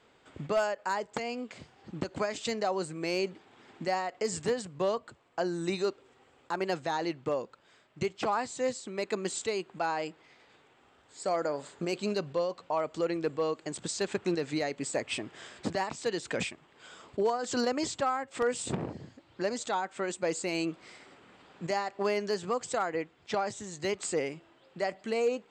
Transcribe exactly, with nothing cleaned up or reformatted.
But I think the question that was made, that is this book a legal, I mean a valid book? Did choices make a mistake by sort of making the book or uploading the book, and specifically in the V I P section? So that's the discussion. Well, so let me start first. Let me start first by saying that when this book started, Choices did say that play it